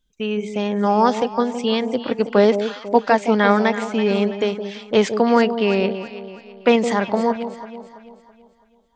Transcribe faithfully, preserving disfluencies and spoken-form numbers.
Sí, dice, no, sé consciente porque puedes ocasionar un accidente. Es como de que pensar como